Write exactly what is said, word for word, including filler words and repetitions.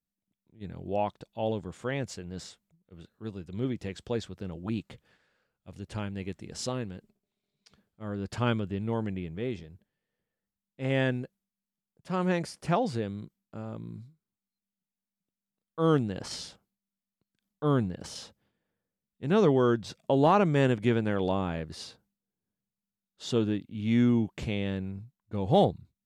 you know, walked all over France in this. It was really, the movie takes place within a week of the time they get the assignment, or the time of the Normandy invasion. And Tom Hanks tells him, um, earn this. Earn this. In other words, a lot of men have given their lives so that you can go home